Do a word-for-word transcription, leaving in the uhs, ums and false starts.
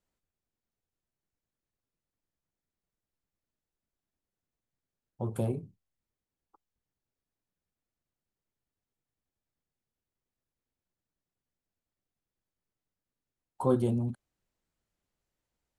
Ok, oye, nunca.